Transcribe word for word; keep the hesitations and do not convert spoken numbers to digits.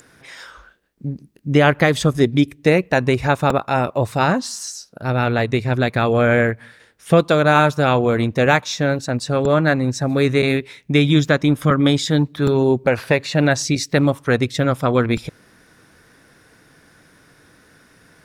the archives of the big tech that they have uh, of us, about like they have like our photographs, our interactions, and so on. And in some way, they they use that information to perfection a system of prediction of our behavior.